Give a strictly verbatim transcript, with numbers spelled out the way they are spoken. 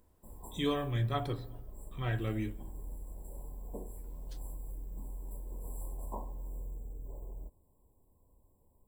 You are my daughter, and I love you.